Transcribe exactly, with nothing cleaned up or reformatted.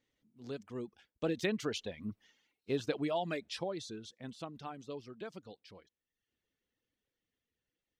Live group. But it's interesting is that we all make choices, and sometimes those are difficult choices.